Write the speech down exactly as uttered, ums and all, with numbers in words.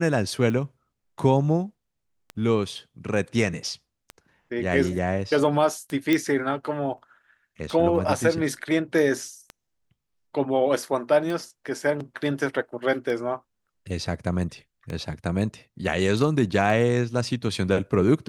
el anzuelo, ¿cómo los retienes? Sí, Y que ahí es, ya que es es, lo más difícil, ¿no? Como, eso es lo cómo más hacer difícil. mis clientes como espontáneos que sean clientes recurrentes, ¿no? Exactamente, exactamente. Y ahí es donde ya es la situación del producto.